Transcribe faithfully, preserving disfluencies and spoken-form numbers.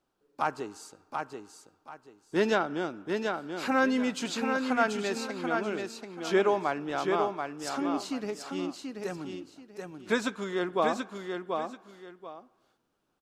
빠져 있어요. 빠져 있어요. 빠져 있어요. 왜냐하면 왜냐하면 하나님이 주신 하나님이 하나님의 주신 생명을, 하나님의 생명을 죄로 말미암아, 죄로 말미암아 상실했기 때문이 때문이. 그래서 그 결과 그래서 그 결과, 그래서 그 결과